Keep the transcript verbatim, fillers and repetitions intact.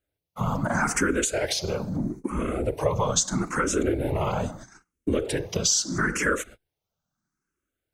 Um, after this accident, uh, the provost and the president and I looked at this very carefully.